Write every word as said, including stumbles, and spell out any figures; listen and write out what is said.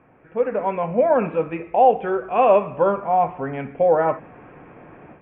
put it on the horns of the altar of burnt offering and pour out